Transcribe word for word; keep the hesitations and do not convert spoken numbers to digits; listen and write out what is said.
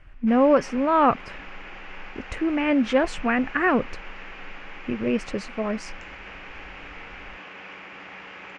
No, it's locked. The two men just went out. He raised his voice.